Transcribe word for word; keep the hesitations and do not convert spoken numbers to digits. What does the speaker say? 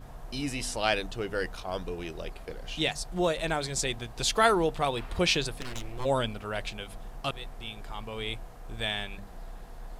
easy slide into a very combo-y like finish. Yes. Well, and I was going to say that the Scry rule probably pushes Affinity more in the direction of, of it being combo-y than